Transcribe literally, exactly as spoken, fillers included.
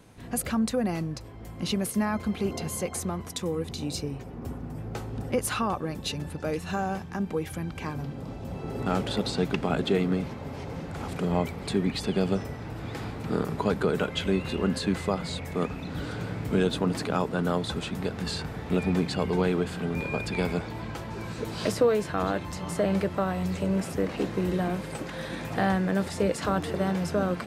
has come to an end, and she must now complete her six-month tour of duty. It's heart-wrenching for both her and boyfriend Callum. I've just had to say goodbye to Jamie after our two weeks together. Uh, I'm quite gutted, actually, because it went too fast, but really I just wanted to get out there now so she can get this eleven weeks out of the way with and we can get back together. It's always hard saying goodbye and things to the people you love, um, and obviously it's hard for them as well.